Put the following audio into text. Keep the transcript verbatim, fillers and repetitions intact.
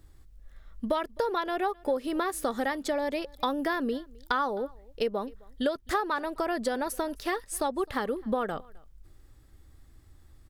ବର୍ତ୍ତମାନର କୋହିମା ସହରାଞ୍ଚଳରେ ଅଙ୍ଗାମୀ, ଆଓ ଏବଂ ଲୋଥାମାନଙ୍କର ଜନସଂଖ୍ୟା ସବୁଠାରୁ ବଡ଼ ।